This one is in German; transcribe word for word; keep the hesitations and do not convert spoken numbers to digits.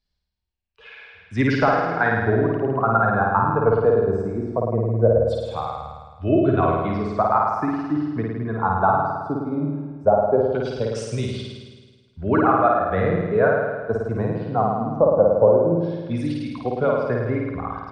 Sie besteigen ein Boot, um an eine andere Stelle des Sees von Genezareth zu fahren. Wo genau Jesus beabsichtigt, mit ihnen an Land zu gehen, sagt der Schrifttext nicht. Wohl aber erwähnt er, dass die Menschen am Ufer verfolgen, wie sich die Gruppe auf den Weg macht.